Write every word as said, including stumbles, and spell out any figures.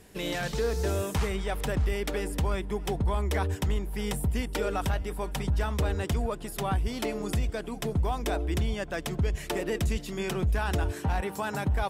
Ni ya dodo day after day best boy duku gonga min fi studio la khati fok fi jamba na jua Kiswahili muzika duku gonga binia tajube kede teach me rutana arifana ka